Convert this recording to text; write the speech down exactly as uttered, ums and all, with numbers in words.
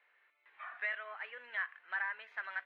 Pero ayun nga, marami sa mga